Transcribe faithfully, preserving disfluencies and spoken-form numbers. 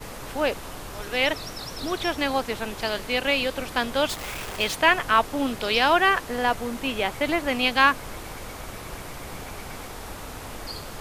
fue volver. Muchos negocios han echado el cierre y otros tantos están a punto. Y ahora la puntilla se les deniega